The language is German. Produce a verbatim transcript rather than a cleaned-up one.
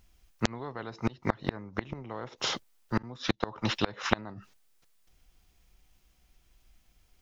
Nur weil es nicht nach ihrem Willen läuft, muss sie doch nicht gleich flennen.